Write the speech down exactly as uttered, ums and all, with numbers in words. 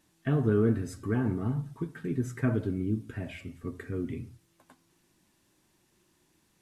Aldo and his grandma quickly discovered a new passion for coding.